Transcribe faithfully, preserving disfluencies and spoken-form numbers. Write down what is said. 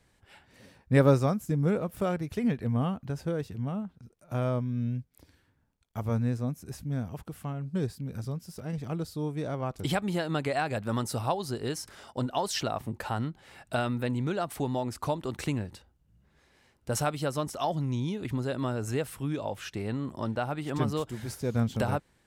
Ja, aber sonst, die Müllabfuhr, die klingelt immer, das höre ich immer. Ähm, aber nee, sonst ist mir aufgefallen, nee, ist mir, sonst ist eigentlich alles so wie erwartet. Ich habe mich ja immer geärgert, wenn man zu Hause ist und ausschlafen kann, ähm, wenn die Müllabfuhr morgens kommt und klingelt. Das habe ich ja sonst auch nie. Ich muss ja immer sehr früh aufstehen und da habe ich Stimmt, immer so... du bist ja dann schon... Da hab,